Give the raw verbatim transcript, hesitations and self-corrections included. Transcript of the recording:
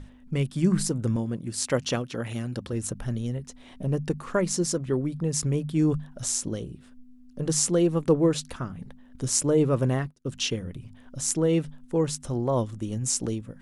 Make use of the moment you stretch out your hand to place a penny in it, and at the crisis of your weakness make you a slave, and a slave of the worst kind, the slave of an act of charity, a slave forced to love the enslaver.